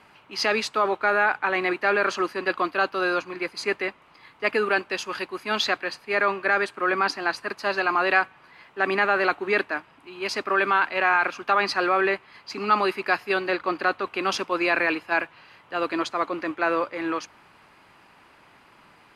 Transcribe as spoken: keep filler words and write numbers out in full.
y se ha visto abocada a la inevitable resolución del contrato de dos mil diecisiete, ya que durante su ejecución se apreciaron graves problemas en las cerchas de la madera laminada de la cubierta, y ese problema era, resultaba insalvable sin una modificación del contrato que no se podía realizar, dado que no estaba contemplado en los